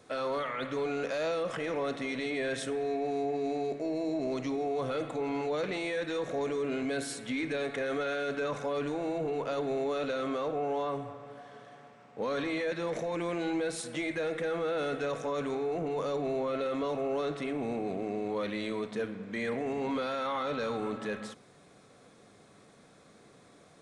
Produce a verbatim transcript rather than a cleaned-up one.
أوعد الآخرة ليسوءوا وجوهكم وليدخلوا المسجد كما دخلوه أول مرة وليدخلوا المسجد كما دخلوه أول مرة وليتبروا ما علوا تتبيرا.